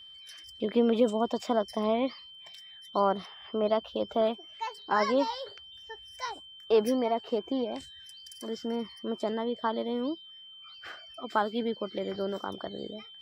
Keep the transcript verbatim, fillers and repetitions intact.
क्योंकि मुझे बहुत अच्छा लगता है। और मेरा खेत है आगे, ये भी मेरा खेत ही है और इसमें मैं चना भी खा ले रही हूँ और पालकी भी खोट ले रही हूँ, दोनों काम कर रही है।